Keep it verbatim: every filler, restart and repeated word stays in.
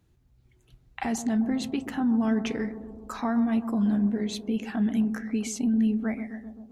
As numbers become larger, Carmichael numbers become increasingly rare.